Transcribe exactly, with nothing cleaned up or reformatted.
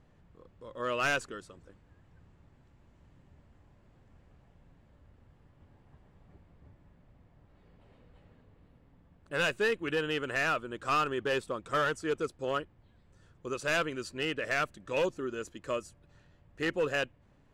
Or, or Alaska or something. And I think we didn't even have an economy based on currency at this point, with us having this need to have to go through this because people had